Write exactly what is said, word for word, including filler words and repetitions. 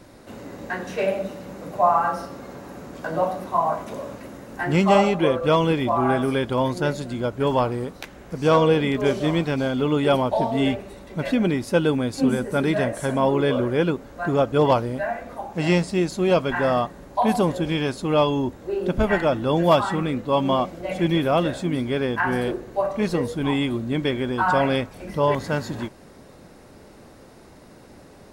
And change requires a lot of hard work. ငင်းချမ်းရေးတွေပြောင်းလဲတွေလိုတယ်လို့လဲဒေါအောင်ဆန်းစုကြည်ကပြောပါတယ်အပြောင်းလဲတွေအတွက်ပြင်းပြင်းထန်ထန်လှုပ်လို့ရမှာဖြစ်ပြီးမဖြစ်မနေဆက်လုပ်မယ်ဆိုတဲ့တန်တိတ်ထန်ခိုင်မာဖို့လဲလိုတယ်လို့သူကပြောပါတယ်အရင်စီအစိုးရဘက်ကပြည်စုံဆွေးနွေးတဲ့ဆိုတာကိုတစ်ဖက်ဘက်ကလုံးဝရှုံးနေသွားမှဆွေးနွေးတာလို့ရှုမြင်ခဲ့တဲ့အတွက်ပြည်စုံဆွေးနွေးရေးကိုညှင်းပယ်ခဲ့တဲ့အကြောင်းလဲဒေါအောင်ဆန်းစုကြည်